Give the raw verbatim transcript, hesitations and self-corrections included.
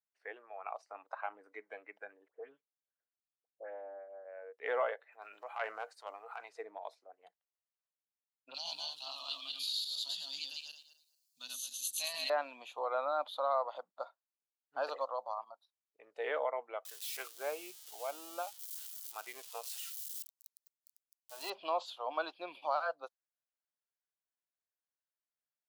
فيلم وأنا أصلًا متحمس جدًا، جدًا للفيلم. آآ إيه رأيك إحنا نروح IMAX والّا نروح أنهي سينما أصلًا يعني؟ لا لا تعالى اي ماكس صحيح بعيدة بس تستاهل يعني المشوار، لأن أنا بصراحة باحبها، عايز أنت أجربها عامةً. أنت إيه أقرب لك الشيخ زايد والّا مدينة نصر؟ مدينة نصر، هُم الاتنين بُعاد بس